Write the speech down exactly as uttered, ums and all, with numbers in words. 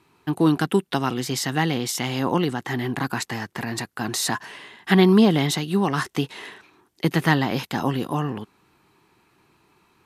Kuinka tuttavallisissa väleissä he olivat hänen rakastajattarensa kanssa, hänen mieleensä juolahti, että tällä ehkä oli ollut